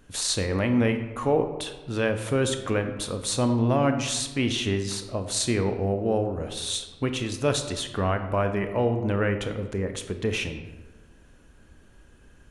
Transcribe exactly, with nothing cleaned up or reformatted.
sailing, they caught their first glimpse of some large species of seal or walrus, which is thus described by the old narrator of the expedition.